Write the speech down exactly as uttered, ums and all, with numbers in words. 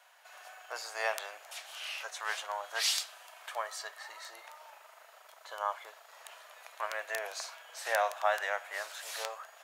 This is the engine that's original with it, twenty-six C C Tanaka. What I'm going to do is see how high the R P Ms can go.